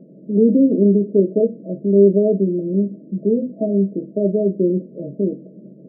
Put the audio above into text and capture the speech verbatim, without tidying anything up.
Leading indicators of labor demand do point to further gains ahead.